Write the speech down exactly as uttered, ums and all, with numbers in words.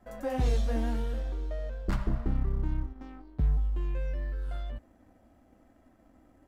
baby.